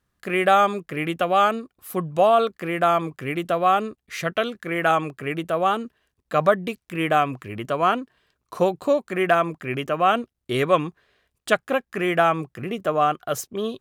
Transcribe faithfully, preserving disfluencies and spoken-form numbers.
क्रीडां क्रीडितवान् फुट्बाल् क्रीडां क्रीडितवान् शटल् क्रीडां क्रीडितवान् कबड्डि क्रीडां क्रीडितवान् खोखो क्रीडां क्रीडितवान् एवं चक्रक्रीडां क्रीडितवान् अस्मि